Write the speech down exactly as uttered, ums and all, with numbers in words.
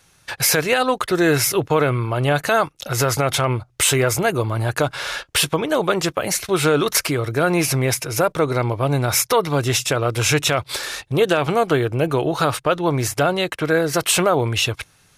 Serialu, który z uporem maniaka, zaznaczam przyjaznego maniaka, przypominał będzie Państwu, że ludzki organizm jest zaprogramowany na sto dwadzieścia lat życia. Niedawno do jednego ucha wpadło mi zdanie, które zatrzymało mi się